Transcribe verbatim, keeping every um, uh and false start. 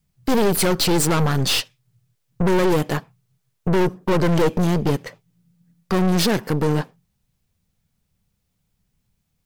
перелетел через Ла-Манш. Было лето. Был подан летний обед. Помню, жарко было.